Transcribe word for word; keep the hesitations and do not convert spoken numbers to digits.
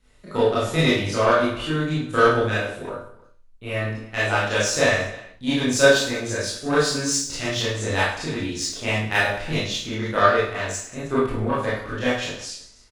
Affinities are a purely verbal metaphor. And, as I just said, even such things as forces, tensions, and activities can at a pinch be regarded as anthropomorphic projections.